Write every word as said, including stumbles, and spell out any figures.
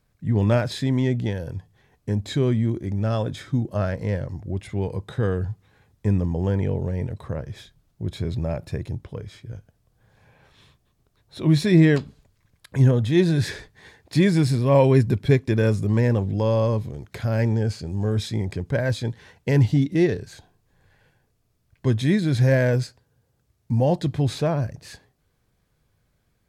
You will not see me again until you acknowledge who I am, which will occur in the millennial reign of Christ, which has not taken place yet. So we see here, you know, Jesus, Jesus is always depicted as the man of love and kindness and mercy and compassion, and he is. But Jesus has multiple sides.